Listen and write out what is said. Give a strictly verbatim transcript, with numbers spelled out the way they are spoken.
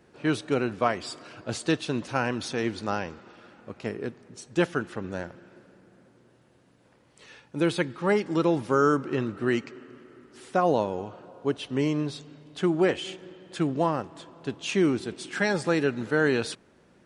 Here's good advice. A stitch in time saves nine. Okay, it's different from that. And there's a great little verb in Greek, thelo, which means to wish, to want, to choose. It's translated in various